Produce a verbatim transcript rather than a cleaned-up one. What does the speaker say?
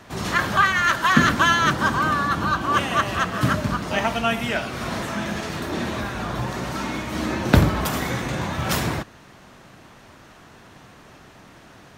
I have an idea.